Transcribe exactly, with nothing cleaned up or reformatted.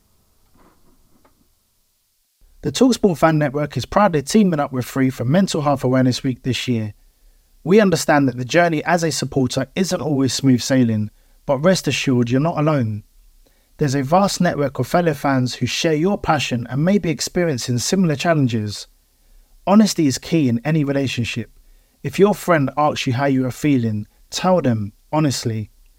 The TalkSport Fan Network is proudly teaming up with Free for Mental Health Awareness Week this year. We understand that the journey as a supporter isn't always smooth sailing, but rest assured you're not alone. There's a vast network of fellow fans who share your passion and may be experiencing similar challenges. Honesty is key in any relationship. If your friend asks you how you are feeling, tell them honestly.